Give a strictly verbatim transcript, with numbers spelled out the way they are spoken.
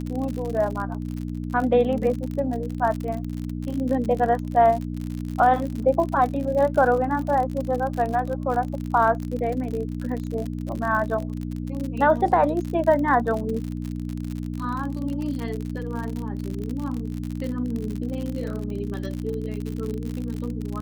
दूर दूर है हमारा, हम डेली बेसिस पे मिल पाते हैं, तीन घंटे का रास्ता है। और देखो पार्टी वगैरह करोगे ना तो ऐसी जगह करना जो थोड़ा सा पास भी रहे मेरे घर से, तो मैं आ जाऊंगी, मैं उससे पहले ही स्टे करने आ जाऊंगी। हाँ तो मेरी हेल्प करवाने आ जाएगी ना, फिर हम घूम भी लेंगे और मेरी मदद भी हो जाएगी थोड़ी, क्योंकि मैं तो